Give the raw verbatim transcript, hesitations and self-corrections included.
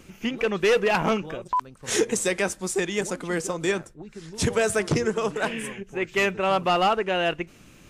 finca no dedo e arranca. Esse aqui é as pulseirinhas, só que versão dedo. Tipo essa aqui no meu braço. Você quer entrar na balada, galera? Tem que